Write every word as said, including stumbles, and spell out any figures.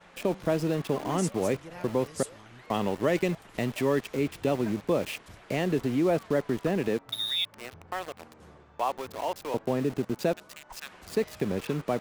presidential envoy for both President Ronald Reagan and George H W Bush, and as a U S representative in Parliament. Bob was also appointed to the seventeen seventy-six Commission by